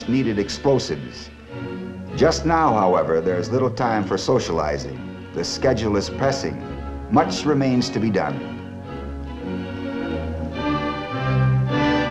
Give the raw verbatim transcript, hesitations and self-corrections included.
needed explosives. Just now, however, there is little time for socializing. The schedule is pressing. Much remains to be done.